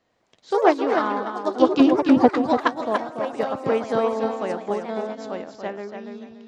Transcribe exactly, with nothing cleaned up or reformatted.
So when you are working, you have to work hard for your appraisal, for your bonus, for your salary.